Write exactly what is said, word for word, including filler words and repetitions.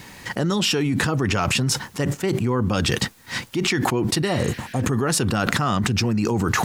And they'll show you coverage options that fit your budget. Get your quote today at Progressive dot com to join the over